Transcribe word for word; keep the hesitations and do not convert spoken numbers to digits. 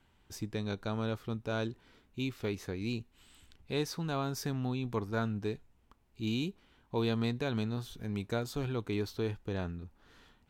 si tenga cámara frontal y Face I D. Es un avance muy importante y obviamente, al menos en mi caso, es lo que yo estoy esperando.